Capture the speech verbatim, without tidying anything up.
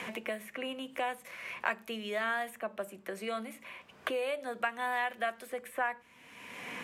prácticas clínicas, actividades, capacitaciones que nos van a dar datos exactos